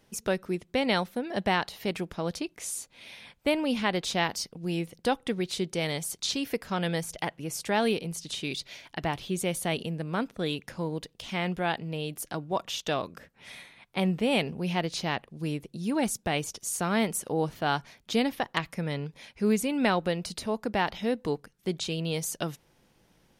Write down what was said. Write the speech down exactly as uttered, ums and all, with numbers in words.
We spoke with Ben Eltham about federal politics. Then we had a chat with Doctor Richard Denniss, Chief Economist at the Australia Institute, about his essay in The Monthly called Canberra Needs a Watchdog. And then we had a chat with U S-based science author Jennifer Ackerman, who is in Melbourne to talk about her book, The Genius of